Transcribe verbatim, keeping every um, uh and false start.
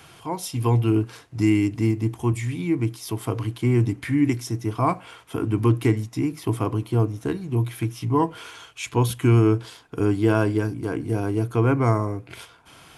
France, ils vendent euh, des, des, des produits euh, mais qui sont fabriqués, euh, des pulls, et cetera, enfin, de bonne qualité, qui sont fabriqués en Italie. Donc effectivement, je pense que euh, il y a, il y a, il y a, il y a il y a quand même un